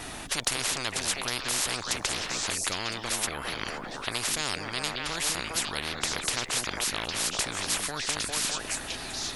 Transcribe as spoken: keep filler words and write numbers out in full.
Vegetation of his great sanctity had gone before him, and he found many persons ready to attach themselves to his fortunes.